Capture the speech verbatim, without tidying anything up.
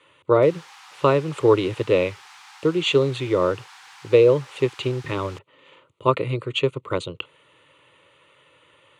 Ride, five and forty if a day, thirty shillings a yard, veil, fifteen pound, pocket handkerchief a present.